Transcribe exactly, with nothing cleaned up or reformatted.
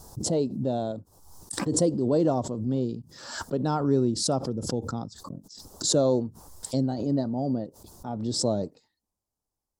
take the to take the weight off of me, but not really suffer the full consequence. So in the, in that moment, I'm just like,